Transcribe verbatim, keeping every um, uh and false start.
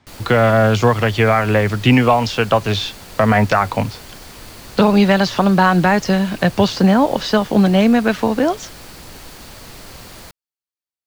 Ook uh, zorgen dat je waarde levert. Die nuance, dat is waar mijn taak komt. Droom je wel eens van een baan buiten uh, PostNL of zelf ondernemen bijvoorbeeld?